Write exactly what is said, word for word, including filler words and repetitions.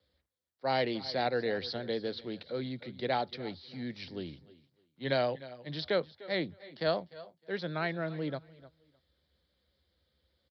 Friday, Saturday, or Sunday this week, O U could get out to a huge lead, you know, and just go, hey, Kel, there's a nine-run lead on